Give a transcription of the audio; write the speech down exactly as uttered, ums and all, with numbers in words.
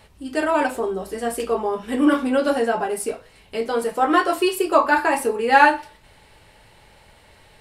y te roba los fondos. Es así como en unos minutos desapareció. Entonces, formato físico, caja de seguridad.